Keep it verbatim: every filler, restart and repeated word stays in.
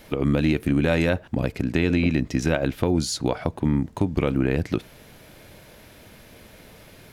العمالية في الولاية مايكل ديلي لانتزاع الفوز وحكم كبرى الولايات